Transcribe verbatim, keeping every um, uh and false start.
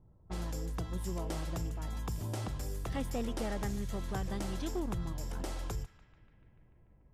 Bu züvallardan ibarətdir. Xəstəlik yaradan mikroplardan necə qorunmaq olar?